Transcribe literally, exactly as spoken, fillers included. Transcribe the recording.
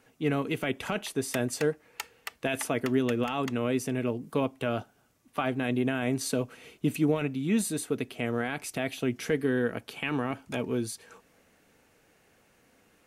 you know, if I touch the sensor, that's like a really loud noise, and it'll go up to five ninety-nine. So if you wanted to use this with a camera axe to actually trigger a camera that was